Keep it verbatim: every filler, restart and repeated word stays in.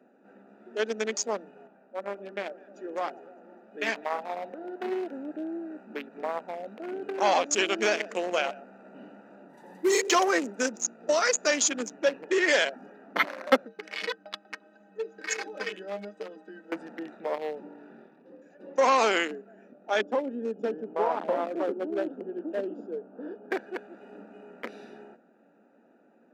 Then in the next one, one on your mouth, to your right. Leave yeah. my home. Leave my home. Oh, dude, look at that call out. Where are you going? The fire station is back there. To be honest, I was too busy beating my home. Bro, I told you to take the flight. I was like, look at that communication.